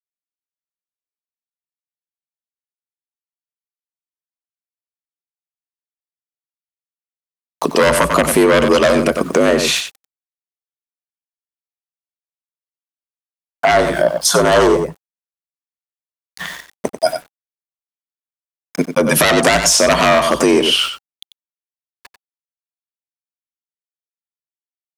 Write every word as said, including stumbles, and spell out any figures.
كنت بفكر فيه برضه لو انت كنت ماشي. ايوه ثنائية. الدفاع بتاعك الصراحة خطير.